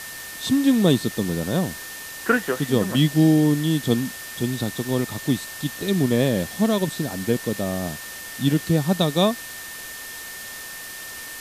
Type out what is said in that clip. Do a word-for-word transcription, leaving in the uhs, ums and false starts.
심증만 있었던 거잖아요. 그렇죠. 그죠. 미군이 전, 전시 작전권을 갖고 있기 때문에 허락 없이는 안 될 거다. 이렇게 하다가